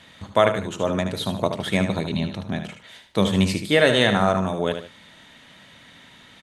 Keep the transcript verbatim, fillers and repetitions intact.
Los parques usualmente son cuatrocientos a quinientos metros. Entonces ni siquiera llegan a dar una vuelta.